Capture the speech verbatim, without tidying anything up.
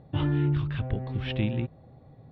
Ich habe keinen Bock auf Stille.